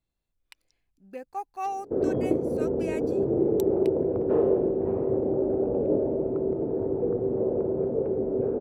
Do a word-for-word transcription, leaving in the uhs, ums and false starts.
Gbe kɔkɔwo to ɖe sɔgbea dzi.